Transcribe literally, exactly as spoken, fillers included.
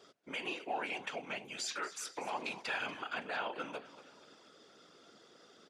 Many Oriental manuscripts belonging to him are now in the